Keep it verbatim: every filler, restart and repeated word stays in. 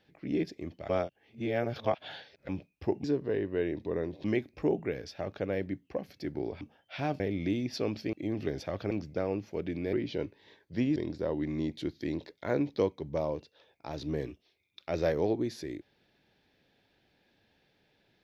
create impact. And pro- these are very, very important. Make progress. How can I be profitable? Have I laid something influence? How can I things down for the narration? These things that we need to think and talk about as men. As I always say,